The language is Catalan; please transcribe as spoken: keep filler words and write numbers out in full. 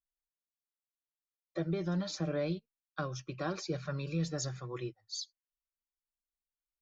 També dóna servei a hospitals i a famílies desafavorides.